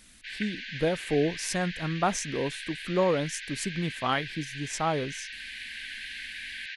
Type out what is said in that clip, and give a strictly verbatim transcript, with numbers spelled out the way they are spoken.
He therefore sent ambassadors to Florence to signify his desires.